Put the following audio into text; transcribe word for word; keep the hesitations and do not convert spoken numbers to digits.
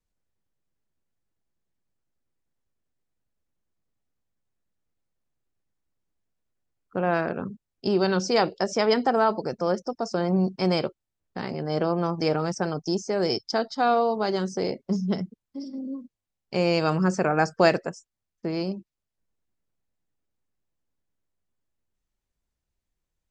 Claro. Y bueno, sí, hab- sí habían tardado porque todo esto pasó en enero. O sea, en enero nos dieron esa noticia de chao, chao, váyanse. Eh, vamos a cerrar las puertas. Sí,